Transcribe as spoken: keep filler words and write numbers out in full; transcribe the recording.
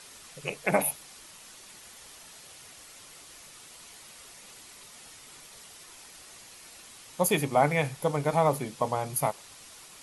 ก็สี่สิบล้านไงก็มันก็เท่ากับสี่ประมาณสาม